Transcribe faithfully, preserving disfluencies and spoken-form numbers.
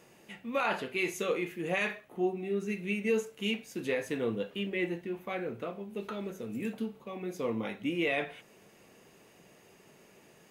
But okay, so if you have cool music videos, keep suggesting on the email that you'll find on top of the comments, on YouTube comments, or my D M.